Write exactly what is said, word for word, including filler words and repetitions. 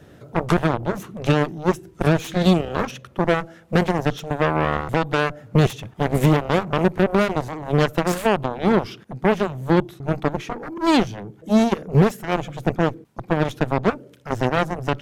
u gryzonów, gdzie jest roślinność, która będzie zatrzymywała wodę w mieście. Jak wiemy, mamy problemy w miastach z wodą już. Poziom wód gruntowych się obniżył i my staramy się przez ten projekt odpowiedzieć tę wodę, a zarazem